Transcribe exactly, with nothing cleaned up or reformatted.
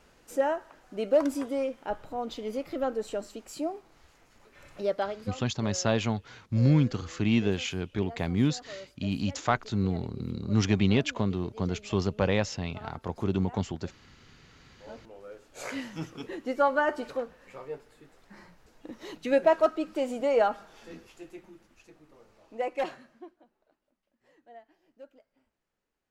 Ça, des bonnes idées à prendre chez les écrivains de science-fiction. Emoções também sejam muito referidas pelo Camus e, e de facto, no, nos gabinetes, quando, quando as pessoas aparecem à procura de uma consulta. Tu t'en vas, tu trouves... Je reviens tout de suite. Tu veux pas qu'on te pique tes idées, hein? Je t'écoute, je t'écoute en même temps. D'accord. Voilà. Donc,